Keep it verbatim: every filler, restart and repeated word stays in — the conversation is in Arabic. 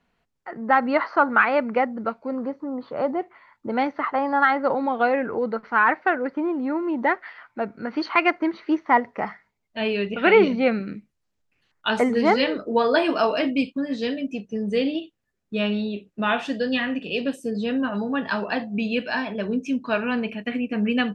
ده بيحصل معايا بجد، بكون جسمي مش قادر، دماغي سحلاني ان انا عايزه اقوم اغير الاوضه. فعارفه الروتين اليومي ده ما- مفيش حاجه بتمشي فيه سالكه ايوه دي غير حقيقة. الجيم. اصل الجيم. الجيم والله، واوقات بيكون الجيم انتي بتنزلي، يعني معرفش الدنيا عندك ايه، بس الجيم عموما اوقات بيبقى لو انتي مقررة انك هتاخدي تمرينة